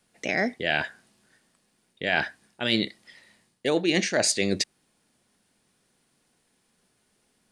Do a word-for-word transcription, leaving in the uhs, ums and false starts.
there. Yeah. Yeah. I mean, it will be interesting to